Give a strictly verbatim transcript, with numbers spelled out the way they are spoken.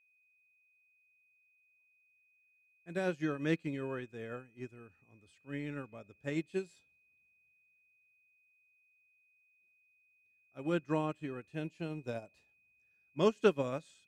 And as you're making your way there, either on the screen or by the pages, I would draw to your attention that most of us